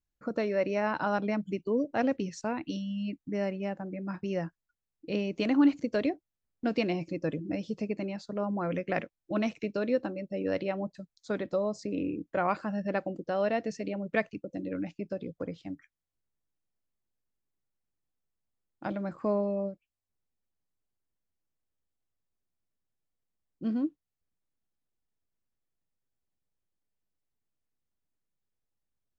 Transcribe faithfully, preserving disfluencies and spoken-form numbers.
te ayudaría a darle amplitud a la pieza y le daría también más vida. Eh, ¿tienes un escritorio? No tienes escritorio. Me dijiste que tenías solo mueble, claro. Un escritorio también te ayudaría mucho, sobre todo si trabajas desde la computadora, te sería muy práctico tener un escritorio, por ejemplo. A lo mejor, ujú,